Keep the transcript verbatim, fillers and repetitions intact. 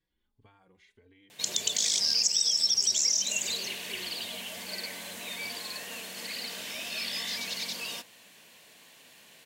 város felé.